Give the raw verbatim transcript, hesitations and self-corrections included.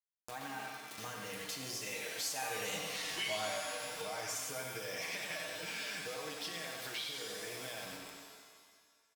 Why not Monday or Tuesday or Saturday? Why, why Sunday? Well, we can for sure. Amen.